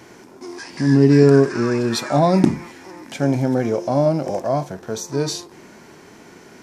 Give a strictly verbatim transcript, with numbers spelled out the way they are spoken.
Ham radio is on. Turn the ham radio on or off. I press this.